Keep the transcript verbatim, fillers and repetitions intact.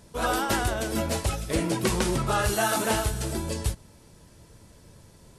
En tu palabra